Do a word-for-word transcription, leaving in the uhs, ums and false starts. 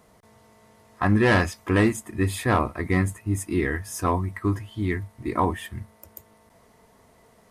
Andreas placed the shell against his ear so he could hear the ocean.